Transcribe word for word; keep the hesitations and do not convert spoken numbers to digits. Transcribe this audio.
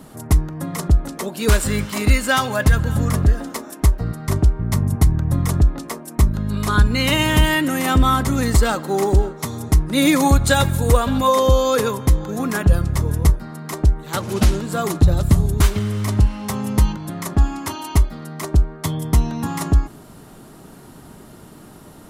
Ukiwasikiliza watakuvuruga. Maneno ya maadui zako ni uchafu wa moyo, una dampo ya kutunza uchafu.